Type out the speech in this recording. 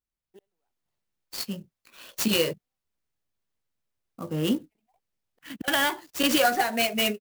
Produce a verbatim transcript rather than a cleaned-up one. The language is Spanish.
Sí, sí, eh, ok. No, no, no, sí, sí, o sea, me, me,